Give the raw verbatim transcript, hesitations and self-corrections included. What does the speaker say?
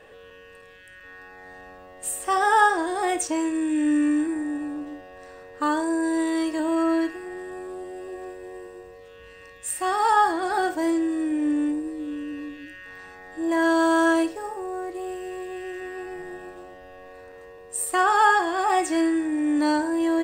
साजन आयो रे सावन लायो रे साजन आयो